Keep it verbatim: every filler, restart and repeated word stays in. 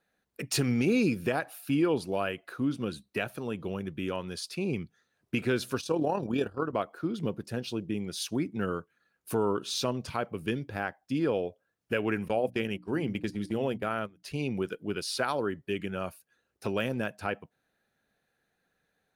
To me, that feels like Kuzma's definitely going to be on this team, because for so long we had heard about Kuzma potentially being the sweetener for some type of impact deal that would involve Danny Green, because he was the only guy on the team with with a salary big enough to land that type of